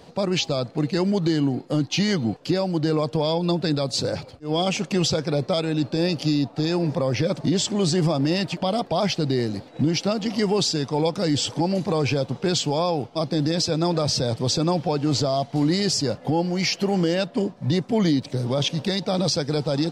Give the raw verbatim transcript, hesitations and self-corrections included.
para o Estado, porque o modelo antigo, que é o modelo atual, não tem dado certo. Eu acho que o secretário ele tem que ter um projeto exclusivamente para a pasta dele. No instante que você coloca isso como um projeto pessoal, a tendência é não dar certo. Você não pode usar a polícia como instrumento de política. Eu acho que quem está na secretaria